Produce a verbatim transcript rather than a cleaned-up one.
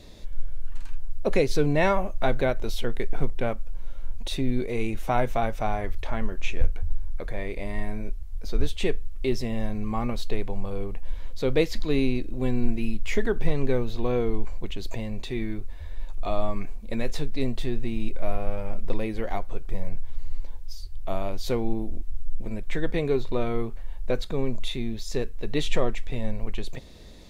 Okay, so now I've got the circuit hooked up to a five five five timer chip. Okay, and so this chip is in monostable mode. So basically, when the trigger pin goes low, which is pin two, um, and that's hooked into the uh, the laser output pin. Uh, so when the trigger pin goes low, that's going to set the discharge pin, which is pin